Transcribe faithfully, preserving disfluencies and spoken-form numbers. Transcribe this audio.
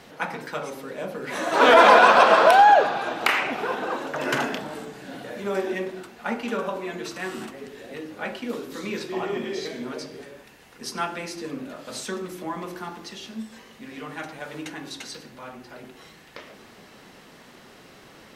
I could cuddle forever. You know, and, and Aikido helped me understand that. It, Aikido, for me, is bottomless. You know, it's, it's not based in a certain form of competition. You know, you don't have to have any kind of specific body type.